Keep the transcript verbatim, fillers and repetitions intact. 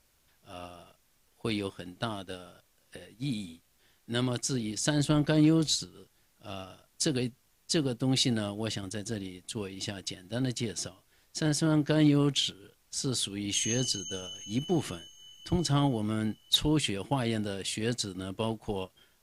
呃，会有很大的呃意义。那么至于三酸甘油酯，呃，这个这个东西呢，我想在这里做一下简单的介绍。三酸甘油酯是属于血脂的一部分。通常我们抽血化验的血脂呢，包括